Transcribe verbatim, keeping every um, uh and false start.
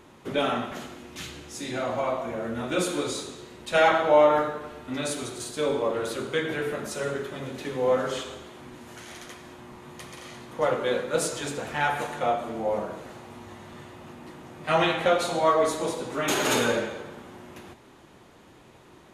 Done. See how hot they are. Now this was tap water and this was distilled water. Is there a big difference there between the two waters? Quite a bit. This is just a half a cup of water. How many cups of water are we supposed to drink in a day?